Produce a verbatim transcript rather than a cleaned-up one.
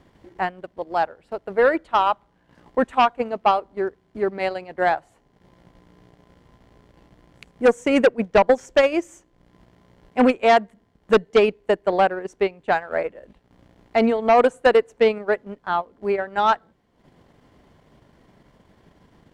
end of the letter. So at the very top, we're talking about your, your mailing address. You'll see that we double space, and we add the date that the letter is being generated. And you'll notice that it's being written out. We are not